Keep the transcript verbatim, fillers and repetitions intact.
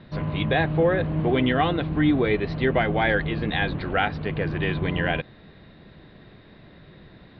some feedback for it, but when you're on the freeway, the steer-by-wire isn't as drastic as it is when you're at a